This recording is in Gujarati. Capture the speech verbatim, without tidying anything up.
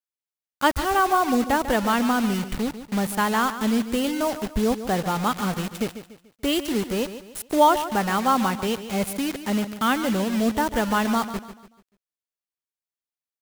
અથાણામાં મોટા પ્રમાણમાં મીઠું, મસાલા અને તેલનો ઉપયોગ કરવામાં આવે છે. તે જ રીતે સ્ક્વોશ બનાવવા માટે એસિડ અને ખાંડનો મોટા પ્રમાણમાં